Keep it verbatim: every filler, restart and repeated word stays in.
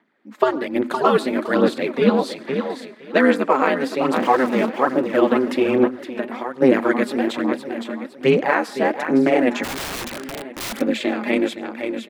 funding and closing of real estate deals. There is the behind-the-scenes part of the apartment building team that hardly ever gets mentioned. The asset manager for the Champagne is